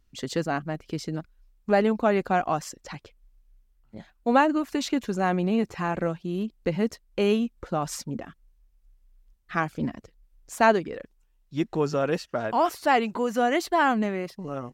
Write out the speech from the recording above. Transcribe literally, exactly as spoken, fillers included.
میشه چه زحمتی کشید، ولی اون کار یه کار آسه تک. اومد گفتش که تو زمینه طراحی بهت A پلاس میدم، حرفی نده، صد رو گرفت. یه گزارش بعد آفرین گزارش برام نوشت.